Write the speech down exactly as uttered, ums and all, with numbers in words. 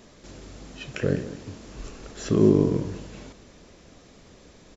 should try it so